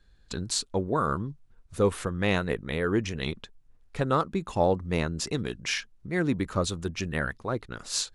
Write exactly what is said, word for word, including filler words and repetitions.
A worm, though from man it may originate, cannot be called man's image, merely because of the generic likeness.